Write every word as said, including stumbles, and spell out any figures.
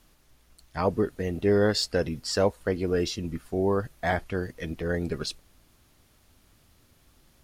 Albert Bandura studied self-regulation before, after and during the response.